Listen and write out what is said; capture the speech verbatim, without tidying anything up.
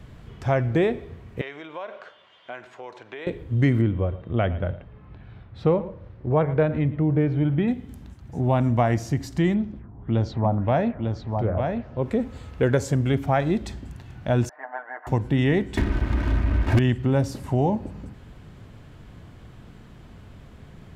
Third day A will work and fourth day B will work, like that. So work done in two days will be one by sixteen plus one by plus one twelve. By. Okay, let us simplify it. L C M will be forty-eight. three plus four.